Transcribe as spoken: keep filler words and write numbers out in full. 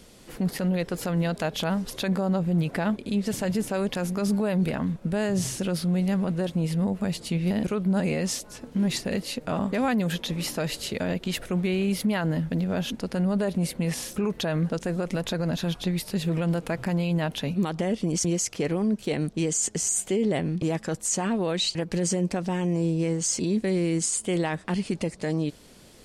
funkcjonuje to, co mnie otacza, z czego ono wynika i w zasadzie cały czas go zgłębiam. Bez zrozumienia modernizmu właściwie trudno jest myśleć o działaniu rzeczywistości, o jakiejś próbie jej zmiany, ponieważ to ten modernizm jest kluczem do tego, dlaczego nasza rzeczywistość wygląda tak, a nie inaczej. Modernizm jest kierunkiem, jest stylem, jako całość reprezentowany jest i w stylach architektonicznych,